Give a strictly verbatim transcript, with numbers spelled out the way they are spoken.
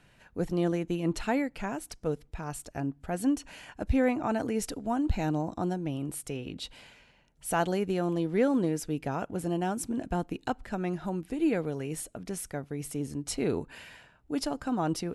with nearly the entire cast, both past and present, appearing on at least one panel on the main stage. Sadly, the only real news we got was an announcement about the upcoming home video release of Discovery Season two, which I'll come on to